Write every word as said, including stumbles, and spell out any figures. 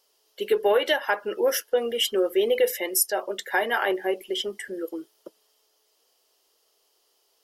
Die Gebäude hatten ursprünglich nur wenige Fenster und keine einheitlichen Türen.